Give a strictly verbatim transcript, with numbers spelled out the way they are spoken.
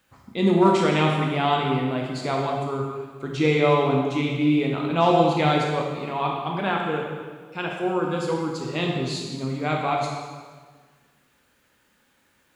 in the works right now for Yanni, and like he's got one for, for J O and J B and, and all those guys. But, you know, I'm, I'm going to have to kind of forward this over to him because, you know, you have obviously